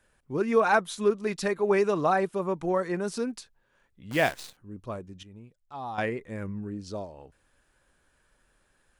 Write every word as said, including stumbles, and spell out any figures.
Will you absolutely take away the life of a poor innocent?" "Yes," replied the genie, "I am resolved."